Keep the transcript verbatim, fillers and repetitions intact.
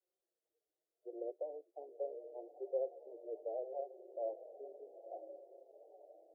The letter is contained considered in the dialogue of Philip and